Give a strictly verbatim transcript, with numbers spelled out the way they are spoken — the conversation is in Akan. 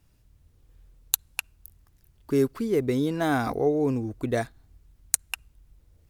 Kwaku yɛ banyin a wɔwoo no wɔ kuda.